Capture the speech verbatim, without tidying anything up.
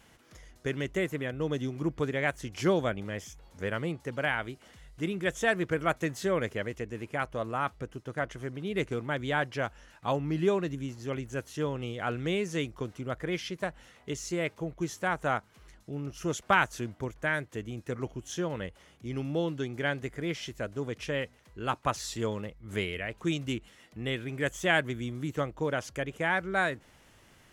Permettetemi, a nome di un gruppo di ragazzi giovani ma veramente bravi, di ringraziarvi per l'attenzione che avete dedicato all'app Tutto Calcio Femminile, che ormai viaggia a un milione di visualizzazioni al mese, in continua crescita, e si è conquistata un suo spazio importante di interlocuzione in un mondo in grande crescita dove c'è la passione vera. E quindi, nel ringraziarvi, vi invito ancora a scaricarla.